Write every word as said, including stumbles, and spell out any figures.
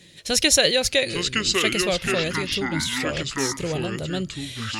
Så jag ska, jag ska, jag ska försöka svara på frågan. Jag tycker Torbjörns förslag är strålande. Men